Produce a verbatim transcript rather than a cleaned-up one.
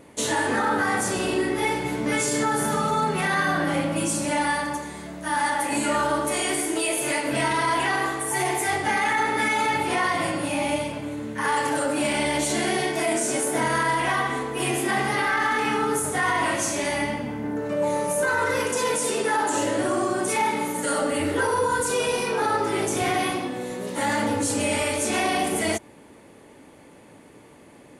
Szanować innych, byś rozumiały i świat. Patriotyzm jest jak wiara, serce pełne wiary w niej. A kto wierzy, ten się stara, więc na kraju staraj się. Z mądrych dzieci dobrzy ludzie, z dobrych ludzi mądry dzień. W takim świecie